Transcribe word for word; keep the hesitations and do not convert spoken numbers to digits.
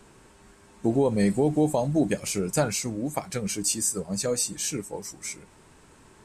不过美国国防部表示暂时无法证实其死亡消息是否属实。